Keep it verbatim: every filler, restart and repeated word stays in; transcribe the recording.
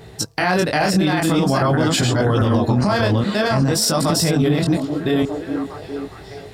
added as needed for the water production or the local climate. The amount is self-contained unit.